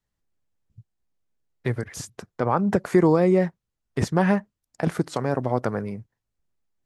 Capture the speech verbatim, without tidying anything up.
ايفرست. طب عندك في رواية اسمها ألف وتسعمية وأربعة وثمانين.